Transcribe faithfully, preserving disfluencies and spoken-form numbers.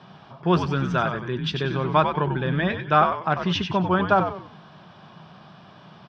post-vânzare, deci rezolvat probleme, dar ar fi și componenta